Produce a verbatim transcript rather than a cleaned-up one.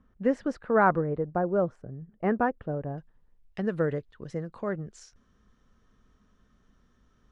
This was corroborated by Wilson and by Clodagh, and the verdict was in accordance.